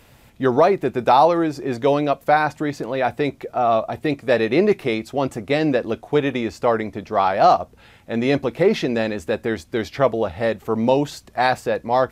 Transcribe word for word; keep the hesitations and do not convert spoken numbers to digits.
You're right that the dollar is, is going up fast recently. I think, uh, I think that it indicates once again that liquidity is starting to dry up. And the implication then is that there's, there's trouble ahead for most asset markets.